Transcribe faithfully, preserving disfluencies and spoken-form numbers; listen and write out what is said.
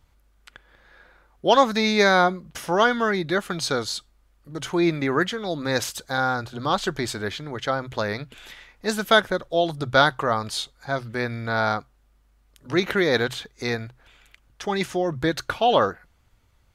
One of the um, primary differences between the original Myst and the Masterpiece Edition, which I'm playing, is the fact that all of the backgrounds have been uh, recreated in twenty-four bit color.